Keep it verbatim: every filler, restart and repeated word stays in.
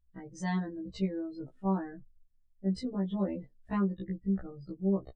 I examined the materials of the fire, and to my joy found it to be composed of wood.